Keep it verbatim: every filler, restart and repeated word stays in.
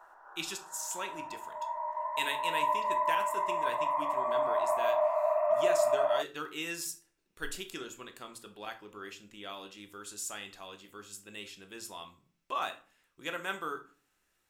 it's just slightly different. And I and I think that that's the thing that I think we can remember is that, yes, there are there is particulars when it comes to Black liberation theology versus Scientology versus the Nation of Islam. But we got to remember,